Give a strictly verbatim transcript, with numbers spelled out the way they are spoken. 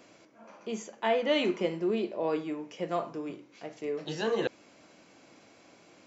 it's either you can do it or you cannot do it I feel